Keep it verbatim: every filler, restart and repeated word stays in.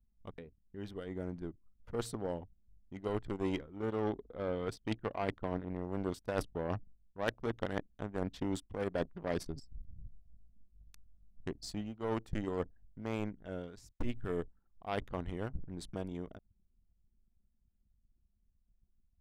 Okay, here's what you're gonna do. First of all, you go to the little uh, speaker icon in your Windows taskbar, right click on it, and then choose playback devices. Okay, so you go to your main uh, speaker icon here in this menu.